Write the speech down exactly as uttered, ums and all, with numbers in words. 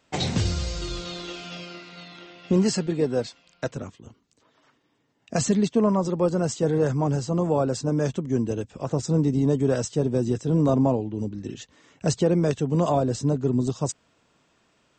İndi isə bir qədər ətraflı. Əsirlikdə olan Azərbaycan əskəri Rəhman Həsənov ailəsinə məktub göndərib. Atasının dediyinə görə əskər vəziyyətinin normal olduğunu bildirir. Əskərin məktubunu ailəsinə qırmızı xaç